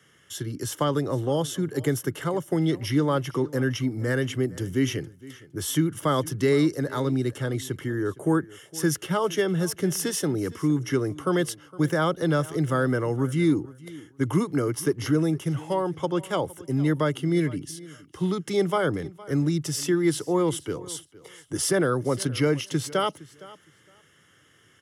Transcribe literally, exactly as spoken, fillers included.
City is filing a lawsuit against the California Geological Energy Management Division. The suit filed today in Alameda County Superior Court says CalGEM has consistently approved drilling permits without enough environmental review. The group notes that drilling can harm public health in nearby communities, pollute the environment, and lead to serious oil spills. The center wants a judge to stop